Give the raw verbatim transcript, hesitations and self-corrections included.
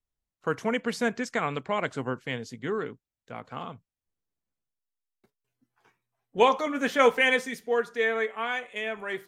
for a twenty percent discount on the products over at fantasy guru dot com. Welcome to the show, Fantasy Sports Daily. I am Rafe